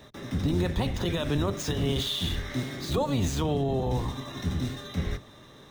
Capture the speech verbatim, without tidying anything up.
Den Gepäckträger benutze ich sowieso.